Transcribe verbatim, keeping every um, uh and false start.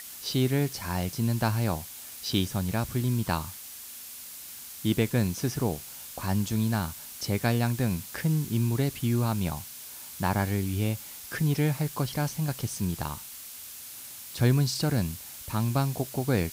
시를 잘 짓는다 하여 시선이라 불립니다. 이백은 스스로 관중이나 제갈량 등 큰 인물에 비유하며 나라를 위해 큰 일을 할 것이라 생각했습니다. 젊은 시절은 방방곡곡을